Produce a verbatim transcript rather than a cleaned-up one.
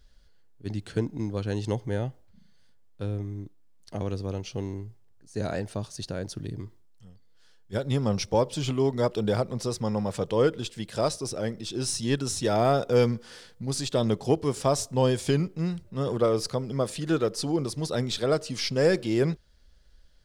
Wenn die könnten, wahrscheinlich noch mehr. Ähm, aber das war dann schon sehr einfach, sich da einzuleben. Wir hatten hier mal einen Sportpsychologen gehabt und der hat uns das mal nochmal verdeutlicht, wie krass das eigentlich ist. Jedes Jahr ähm, muss sich da eine Gruppe fast neu finden, ne? Oder es kommen immer viele dazu und das muss eigentlich relativ schnell gehen.